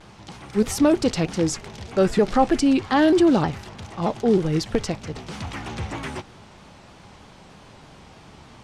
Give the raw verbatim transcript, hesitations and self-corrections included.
With smoke detectors, both your property and your life are always protected.